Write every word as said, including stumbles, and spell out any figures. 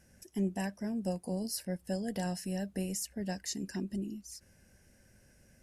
and background vocals for Philadelphia-based production companies.